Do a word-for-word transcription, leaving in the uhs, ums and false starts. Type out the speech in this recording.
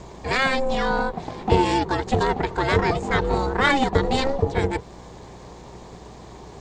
el año. Eh, con los chicos de preescolar realizamos radio también.